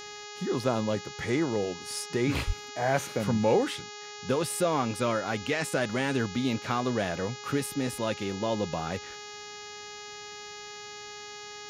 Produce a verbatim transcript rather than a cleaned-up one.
He was on like the payroll, the state Aspen promotion. Those songs are I Guess I'd Rather Be in Colorado, Christmas Like a Lullaby,